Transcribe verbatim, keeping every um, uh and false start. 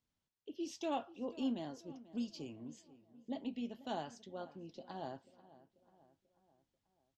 If you start your emails with greetings, let me be the first to welcome you to Earth.